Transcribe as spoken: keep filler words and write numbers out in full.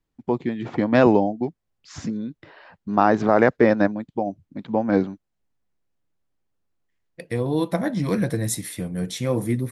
Um pouquinho de filme é longo, sim, mas vale a pena, é muito bom, muito bom mesmo. Eu tava de olho até nesse filme. Eu tinha ouvido